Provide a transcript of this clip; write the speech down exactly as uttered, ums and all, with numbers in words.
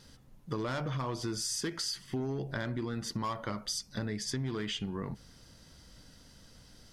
The lab houses six full ambulance mock-ups and a simulation room.